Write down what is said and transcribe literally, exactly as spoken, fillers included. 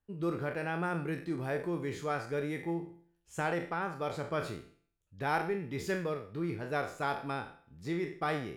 दुर्घटनामा मृत्यु भएको विश्वास गरिएको साढे पाँच वर्षपछि डार्विन डिसेम्बर दुई हजार सातमा जीवित पाइए।